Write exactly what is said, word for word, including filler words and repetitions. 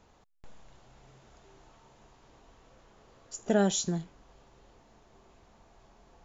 страшно